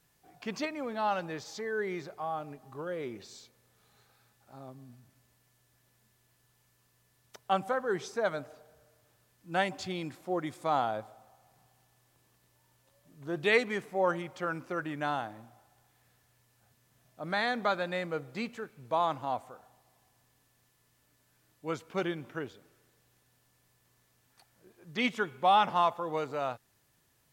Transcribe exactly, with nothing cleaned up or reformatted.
Continuing on in this series on grace, um, on February seventh, nineteen forty-five, the day before he turned thirty-nine, a man by the name of Dietrich Bonhoeffer was put in prison. Dietrich Bonhoeffer was a